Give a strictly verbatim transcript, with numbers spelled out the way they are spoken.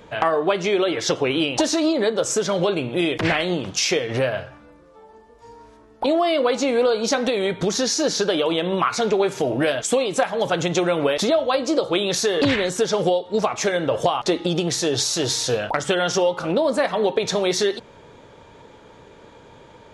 而 Y G 娱乐也是回应，这是艺人的私生活领域，难以确认。因为 Y G 娱乐一向对于不是事实的谣言马上就会否认，所以在韩国饭圈就认为，只要 Y G 的回应是艺人私生活无法确认的话，这一定是事实。而虽然说康东文在韩国被称为是